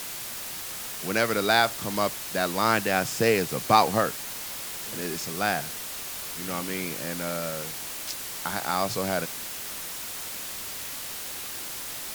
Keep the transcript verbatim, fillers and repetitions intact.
whenever the laugh come up, that line that I say is about her. And it's a laugh. You know what I mean? And uh, I, I also had a